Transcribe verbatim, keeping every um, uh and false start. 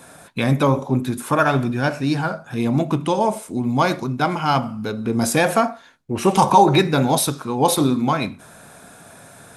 يعني انت لو كنت تتفرج على الفيديوهات ليها، هي ممكن تقف والمايك قدامها ب- بمسافة، وصوتها قوي جدا، واثق واصل المايك.